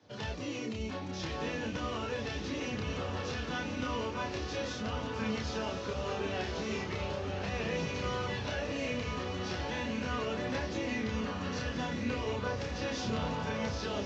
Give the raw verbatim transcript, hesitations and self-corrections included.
قدیمی چه دلدار نجیبی چقدر نوبت چشمات یه شاهکار عجیبی ای یار قدیمی چه دلدار نجیبی چقدر نوبت چشمات یه شاهکار